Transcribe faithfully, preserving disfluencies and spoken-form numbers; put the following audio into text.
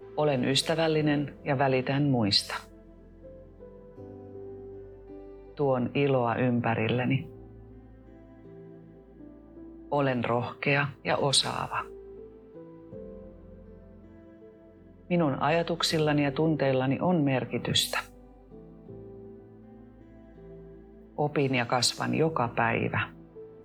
Olen ystävällinen ja välitän muista. Tuon iloa ympärilleni. Olen rohkea ja osaava. Minun ajatuksillani ja tunteillani on merkitystä. Opin ja kasvan joka päivä.